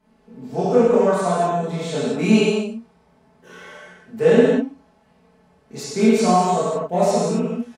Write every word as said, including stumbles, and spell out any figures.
vocal cords are in position B, then speech sounds are possible